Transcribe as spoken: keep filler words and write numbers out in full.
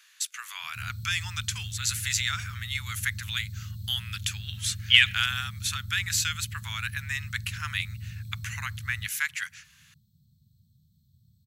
provider, being on the tools as a physio. I mean, you were effectively on the tools. Yep. Um, so being a service provider and then becoming a product manufacturer.